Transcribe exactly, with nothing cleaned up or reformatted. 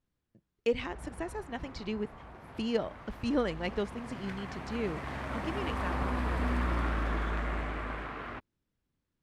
It had success has nothing to do with feel, feeling, like those things that you need to do. I'll give you an example.